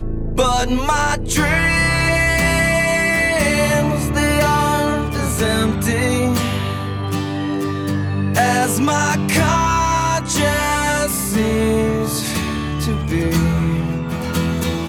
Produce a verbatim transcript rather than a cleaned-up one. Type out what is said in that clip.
But my dreams, they aren't as empty as my conscience seems to be.